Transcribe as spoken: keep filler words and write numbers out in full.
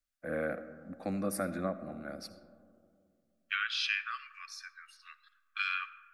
Ee, bu konuda sence ne yapmam lazım? Ya şeyden bahsediyorsun.